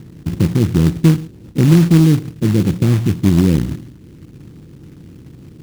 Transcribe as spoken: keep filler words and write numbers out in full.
Καθώς και ο Μόχολος εγκαταστάθηκε στη Βιέννη.